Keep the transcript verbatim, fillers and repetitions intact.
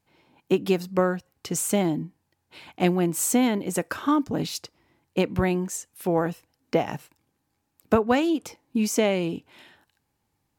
it gives birth to sin. And when sin is accomplished, it brings forth death. But wait, you say,